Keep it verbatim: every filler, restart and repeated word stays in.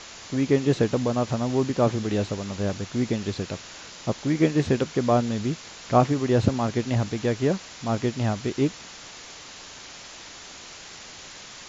Quick entry setup बना था ना, वो भी काफ़ी बढ़िया सा बना था यहाँ पे क्विक एंट्री सेटअप। अब क्विक एंट्री सेटअप के बाद में भी काफ़ी बढ़िया सा मार्केट ने यहाँ पे क्या किया, मार्केट ने यहाँ पे एक